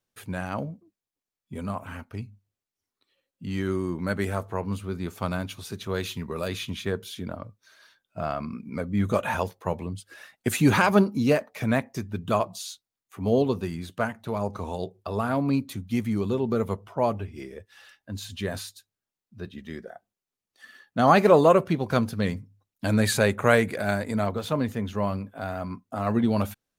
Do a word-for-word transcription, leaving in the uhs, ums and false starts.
now you're not happy. You maybe have problems with your financial situation, your relationships, you know, um, maybe you've got health problems. If you haven't yet connected the dots from all of these back to alcohol, allow me to give you a little bit of a prod here and suggest that you do that. Now, I get a lot of people come to me and they say, Craig, uh, you know, I've got so many things wrong. Um, and I really want to